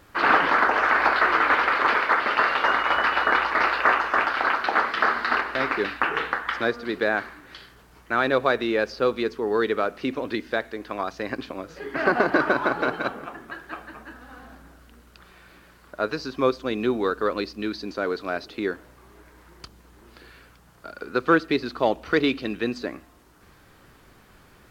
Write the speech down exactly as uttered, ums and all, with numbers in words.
Thank you. It's nice to be back. Now I know why the uh, Soviets were worried about people defecting to Los Angeles. uh, this is mostly new work, or at least new since I was last here. Uh, the first piece is called Pretty Convincing.